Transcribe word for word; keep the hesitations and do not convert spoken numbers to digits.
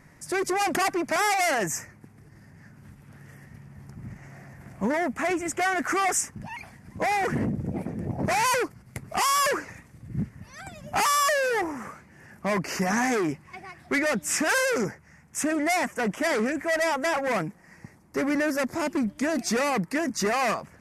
three to one, copy powers. Oh, Paige is going across. Oh, oh, oh, oh. Okay, we got two, two left. Okay, who got out that one? Did we lose our puppy? Good job, good job.